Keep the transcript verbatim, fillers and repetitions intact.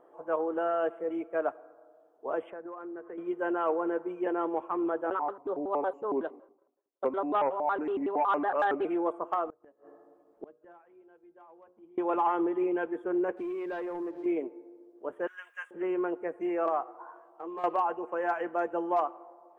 وحده لا شريك له، وأشهد أن سيدنا ونبينا محمدا عبده ورسوله صلى الله عليه وعلى آله وصحابته والداعين بدعوته والعاملين بسنته إلى يوم الدين، وسلم تسليما كثيرا. أما بعد، فيا عباد الله،